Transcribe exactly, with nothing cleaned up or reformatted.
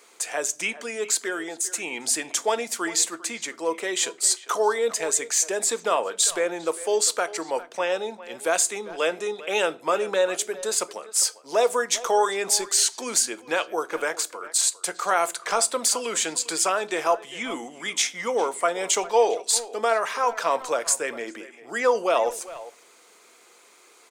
has deeply experienced teams in twenty-three strategic locations. Corient has extensive knowledge spanning the full spectrum of planning, investing, lending, and money management disciplines. Leverage Corient's exclusive network of experts to craft custom solutions designed to help you reach your financial goals, no matter how complex they may be. Real wealth